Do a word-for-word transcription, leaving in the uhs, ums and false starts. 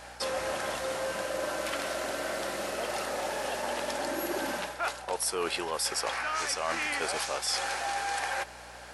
Also, he lost his arm, his arm because of us.